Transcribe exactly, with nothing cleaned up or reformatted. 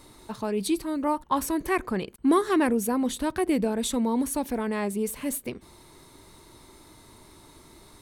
خارجیتان را آسان‌تر کنید. ما همه روزه مشتاق دیدار شما مسافران عزیز هستیم.